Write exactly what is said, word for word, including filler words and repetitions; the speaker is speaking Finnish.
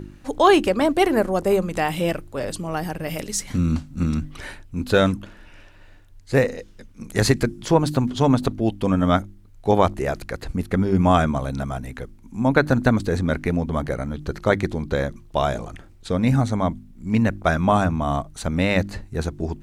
Oikein, meidän perinneruoat ei ole mitään herkkuja, jos me ollaan ihan rehellisiä. Mm, mm. Se on, se, ja sitten Suomesta, Suomesta puuttunut nämä kovat jätkät, mitkä myy maailmalle nämä. Niin kuin, mä oon käyttänyt tämmöistä esimerkkiä muutaman kerran nyt, että kaikki tuntee Paelan. Se on ihan sama, minne päin maailmaa sä meet ja sä puhut